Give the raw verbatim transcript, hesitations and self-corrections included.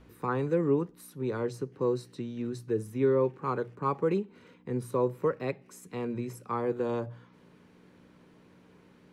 find the roots, we are supposed to use the zero product property and solve for x, and these are the